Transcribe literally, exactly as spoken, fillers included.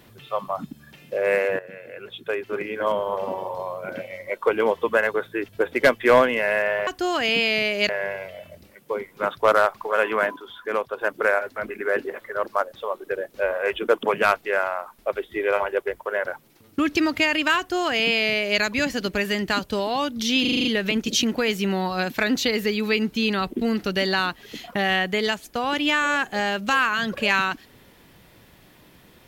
insomma eh, la città di Torino eh, accoglie molto bene questi, questi campioni e, e... e poi una squadra come la Juventus che lotta sempre a grandi livelli è anche normale insomma vedere eh, i giocatori vogliati a, a vestire la maglia bianconera. L'ultimo che è arrivato è Rabiot, è stato presentato oggi, il venticinquesimo eh, francese juventino appunto della, eh, della storia, eh, va anche a